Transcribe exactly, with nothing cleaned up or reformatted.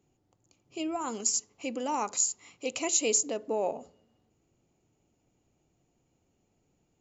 He runs, he blocks, he catches the ball.